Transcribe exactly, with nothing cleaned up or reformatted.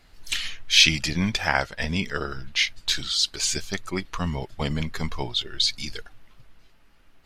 She didn't have any urge to specifically promote women composers either.